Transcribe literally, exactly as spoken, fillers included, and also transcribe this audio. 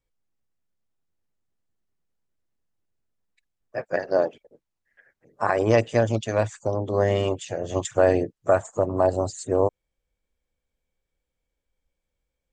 É verdade. Aí é que a gente vai ficando doente, a gente vai, vai ficando mais ansioso.